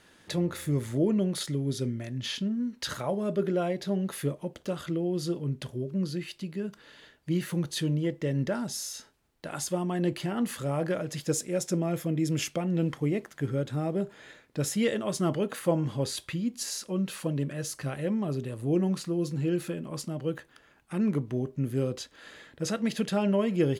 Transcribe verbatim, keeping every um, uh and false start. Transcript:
Für wohnungslose Menschen, Trauerbegleitung für Obdachlose und Drogensüchtige. Wie funktioniert denn das? Das war meine Kernfrage, als ich das erste Mal von diesem spannenden Projekt gehört habe, das hier in Osnabrück vom Hospiz und von dem S K M, also der Wohnungslosenhilfe in Osnabrück, angeboten wird. Das hat mich total neugierig